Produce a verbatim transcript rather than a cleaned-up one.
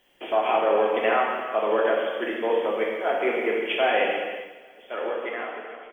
saw how they're working out, how the workouts is pretty cool, so I was like, oh, I think I'm going to give it a try, and I started working out.